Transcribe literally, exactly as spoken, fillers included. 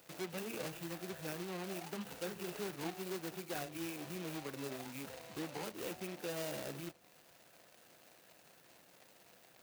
फिर भले ऑस्ट्रेलिया के जो खिलाड़ी हैं उन्होंने एकदम पकड़ के उसे रोक लिया जैसे कि आगे ही नहीं बढ़ने देंगी। तो बहुत ही आई थिंक अजीब